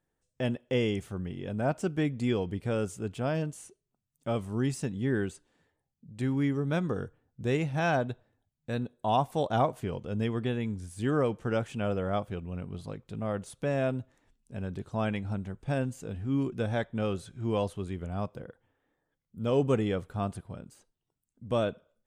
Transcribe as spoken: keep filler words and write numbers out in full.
an A for me. And that's a big deal because the Giants of recent years, do we remember, they had an awful outfield and they were getting zero production out of their outfield when it was like Denard Span and a declining Hunter Pence, and who the heck knows who else was even out there. Nobody of consequence. But